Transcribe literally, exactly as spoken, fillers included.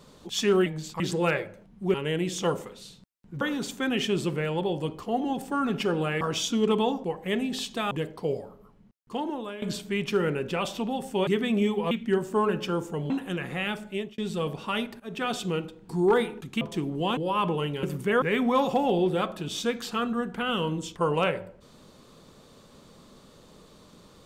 searing his leg on any surface. Various finishes available, the Como furniture legs are suitable for any style decor. Como legs feature an adjustable foot, giving you a keep your furniture from one and a half inches of height adjustment. Great to keep to one wobbling. Very, they will hold up to six hundred pounds per leg.